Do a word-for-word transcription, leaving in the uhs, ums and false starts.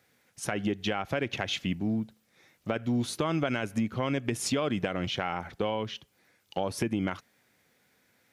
سید جعفر کشفی بود و دوستان و نزدیکان بسیاری در آن شهر داشت، قاصدی مخ...